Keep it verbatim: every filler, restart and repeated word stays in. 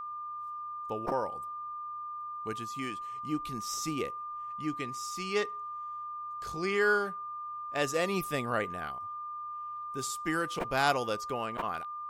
the world, which is huge. You can see it. You can see it clear as anything right now. The spiritual battle that's going on.